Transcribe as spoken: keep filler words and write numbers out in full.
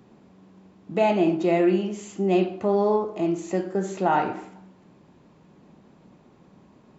Ben and Jerry's Snapple and Circles Life